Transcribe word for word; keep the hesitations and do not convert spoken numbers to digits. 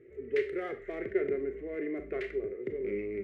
Do kraja parka da me tvorim takla, razumeš?